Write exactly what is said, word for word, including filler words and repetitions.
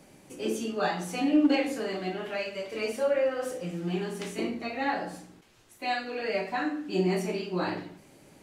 es igual, seno inverso de menos raíz de tres sobre dos es menos sesenta grados. Este ángulo de acá viene a ser igual